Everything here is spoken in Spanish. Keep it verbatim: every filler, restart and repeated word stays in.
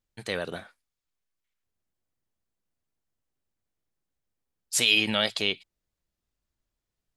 De verdad. Sí, no es que